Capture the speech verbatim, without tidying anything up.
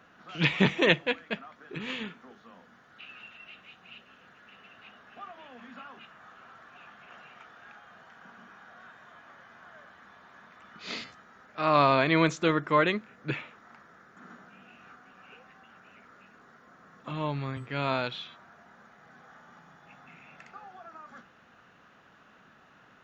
Oh, anyone still recording? Oh my gosh.